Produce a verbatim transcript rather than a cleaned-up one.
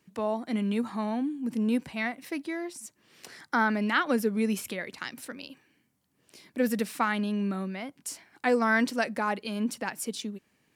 in a new home with new parent figures. Um, and that was a really scary time for me. But it was a defining moment. I learned to let God into that situation.